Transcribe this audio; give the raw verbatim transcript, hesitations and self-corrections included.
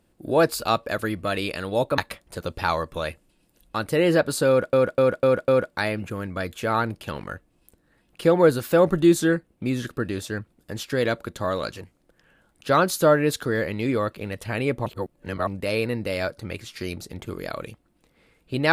What's up, everybody, and welcome back to the Power Play. On today's episode, ode, ode, ode, ode, I am joined by John Kilmer. Kilmer is a film producer, music producer, and straight-up guitar legend. John started his career in New York in a tiny apartment day in and day out to make his dreams into a reality. He now